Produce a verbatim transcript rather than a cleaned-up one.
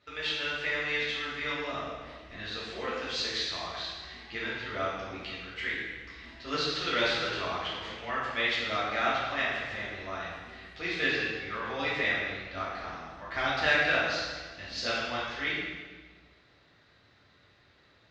The mission of the family is to reveal love, and is the fourth of six talks given throughout the weekend retreat. To listen to the rest of the talks or for more information about God's plan for family life, please visit your holy family dot com or contact us at seven one three,